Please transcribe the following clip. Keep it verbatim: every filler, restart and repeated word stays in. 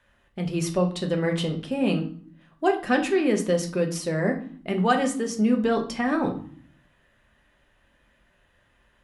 And he spoke to the merchant king, "What country is this, good sir, and what is this new-built town?"